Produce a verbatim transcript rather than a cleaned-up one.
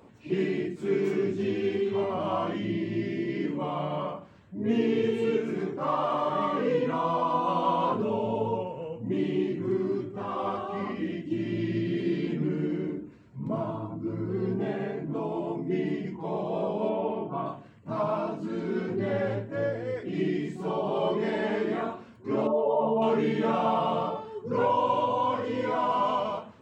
羊飼いは水平らの身豚き絹まぐねの御子は訪ねて急げやグロリアグロリア